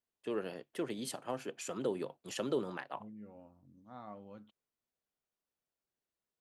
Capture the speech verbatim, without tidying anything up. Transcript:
就是就是一小超市，什么都有，你什么都能买到。哎呦，那我